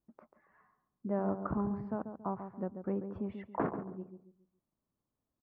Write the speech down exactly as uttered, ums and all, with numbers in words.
The Council of the British Colonies.